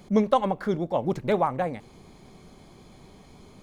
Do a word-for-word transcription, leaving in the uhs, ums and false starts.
มึงต้องเอามาคืนกูก่อนกูถึงได้วางได้ไง